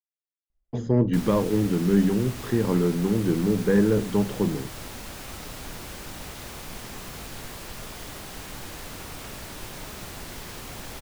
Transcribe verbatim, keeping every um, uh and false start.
Les enfants du baron de Meuillon prirent le nom de Montbel d'Entremont.